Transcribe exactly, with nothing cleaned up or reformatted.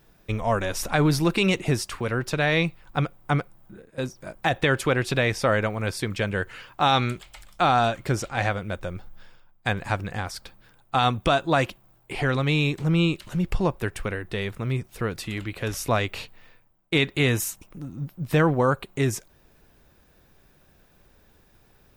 artist. I was looking at his Twitter today. I'm I'm as, at their Twitter today. Sorry, I don't want to assume gender. Um, uh, because I haven't met them and haven't asked. Um, but like here, let me let me let me pull up their Twitter, Dave. Let me throw it to you because like it is their work is